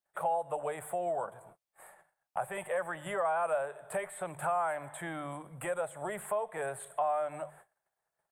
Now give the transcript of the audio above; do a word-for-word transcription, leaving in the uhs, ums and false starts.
called The Way Forward. I think every year I ought to take some time to get us refocused on